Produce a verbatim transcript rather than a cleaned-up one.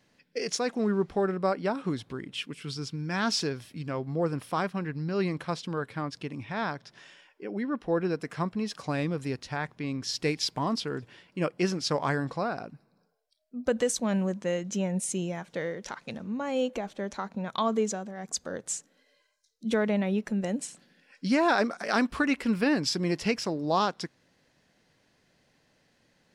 It's like when we reported about Yahoo's breach, which was this massive, you know, more than five hundred million customer accounts getting hacked. We reported that the company's claim of the attack being state-sponsored, you know, isn't so ironclad. But this one with the D N C, after talking to Mike, after talking to all these other experts, Jordan, are you convinced? Yeah, I'm I'm pretty convinced. I mean, it takes a lot to